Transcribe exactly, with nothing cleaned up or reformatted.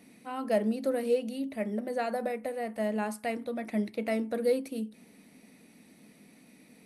हाँ, गर्मी तो रहेगी, ठंड में ज़्यादा बेटर रहता है। लास्ट टाइम तो मैं ठंड के टाइम पर गई थी।